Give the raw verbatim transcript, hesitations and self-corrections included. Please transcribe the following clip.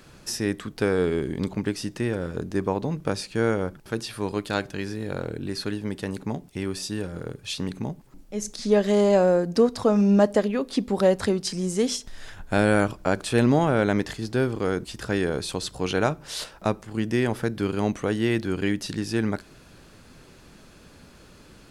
C'est toute euh, une complexité euh, débordante parce que en fait, il faut recaractériser euh, les solives mécaniquement et aussi euh, chimiquement. Est-ce qu'il y aurait euh, d'autres matériaux qui pourraient être réutilisés ? Alors, actuellement, euh, la maîtrise d'œuvre euh, qui travaille euh, sur ce projet-là a pour idée en fait, de réemployer et de réutiliser le matériau.